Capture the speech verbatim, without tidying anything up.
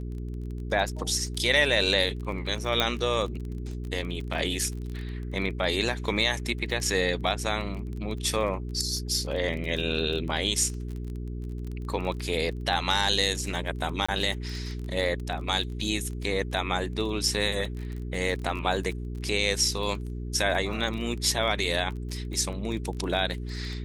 Veas, por si quiere, le, le comienzo hablando de mi país. En mi país las comidas típicas se basan mucho s- en el maíz, como que tamales, nagatamales, eh, tamal pisque, tamal dulce, eh, tamal de queso. O sea, hay una mucha variedad y son muy populares.